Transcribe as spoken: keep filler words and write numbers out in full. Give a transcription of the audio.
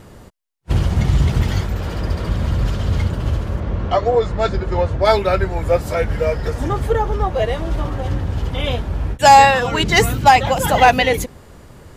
I can always imagine if there was wild animals outside, you know. Just... So we just like got stopped by military.